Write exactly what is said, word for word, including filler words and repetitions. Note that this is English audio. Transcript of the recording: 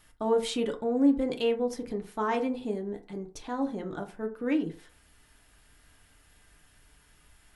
Oh, if she'd only been able to confide in him and tell him of her grief.